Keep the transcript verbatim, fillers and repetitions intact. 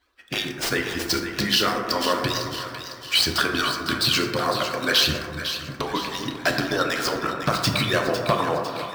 Et ça existe déjà dans un pays. Tu sais très bien de qui je parle, la Chine. Broglie a donné un exemple particulièrement parlant